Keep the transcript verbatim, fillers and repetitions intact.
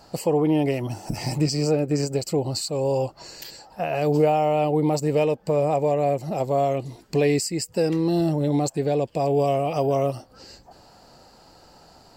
for winning a game. This is uh, this is the truth. So uh, we are we must develop uh, our our play system. We must develop our our